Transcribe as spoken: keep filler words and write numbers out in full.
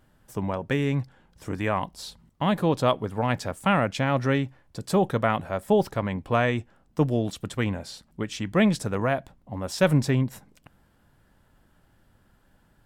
and well-being through the arts. I caught up with writer Farah Chowdhury to talk about her forthcoming play, The Walls Between Us, which she brings to the Rep on the seventeenth